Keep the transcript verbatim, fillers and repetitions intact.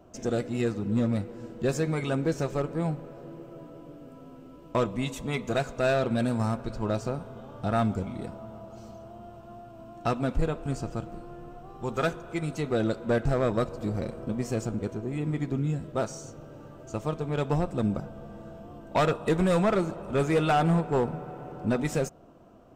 इस तरह की है इस दुनिया में, जैसे कि मैं एक लंबे सफ़र पे हूँ और बीच में एक दरख्त आया और मैंने वहाँ पे थोड़ा सा आराम कर लिया। अब मैं फिर अपने सफ़र पे, वो दरख्त के नीचे बैठा हुआ वक्त जो है, नबी सल्लल्लाहु अलैहि वसल्लम कहते थे ये मेरी दुनिया है, बस सफ़र तो मेरा बहुत लंबा है। और इब्ने उमर रज़ी अल्लाह अन्हु को नबी सल्लल्लाहु